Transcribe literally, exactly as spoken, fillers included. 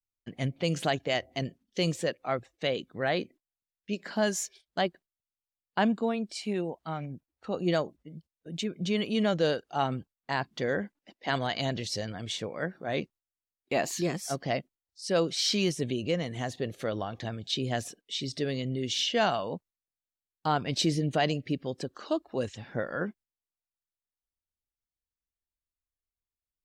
and, and things like that, and things that are fake, right? Because like I'm going to, um, you know, do you, do you, you know the um, actor Pamela Anderson, I'm sure, right? Yes. Yes. Okay. So she is a vegan and has been for a long time, and she has she's doing a new show, um, and she's inviting people to cook with her.